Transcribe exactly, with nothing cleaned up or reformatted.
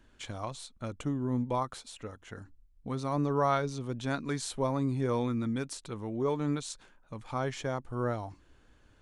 house, a two-room box structure, was on the rise of a gently swelling hill in the midst of a wilderness of high chaparral.